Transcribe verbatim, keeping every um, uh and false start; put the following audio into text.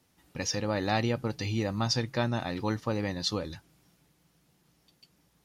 Preserva el área protegida más cercana al Golfo de Venezuela.